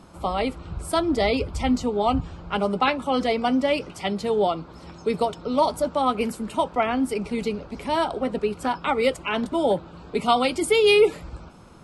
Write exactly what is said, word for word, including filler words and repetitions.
five, Sunday ten till one, and on the bank holiday Monday ten till one. We've got lots of bargains from top brands including Piqueur, Weatherbeater, Ariat and more. We can't wait to see you!